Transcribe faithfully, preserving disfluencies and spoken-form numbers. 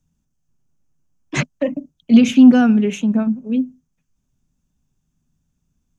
Le chewing-gum, le chewing-gum, oui.